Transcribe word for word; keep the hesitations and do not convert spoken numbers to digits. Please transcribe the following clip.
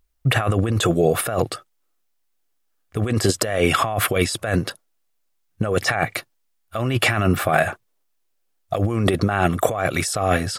how the winter war felt. The winter's day halfway spent. No attack, only cannon fire. A wounded man quietly sighs.